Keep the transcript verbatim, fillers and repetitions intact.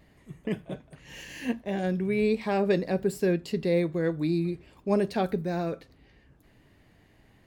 And we have an episode today where we want to talk about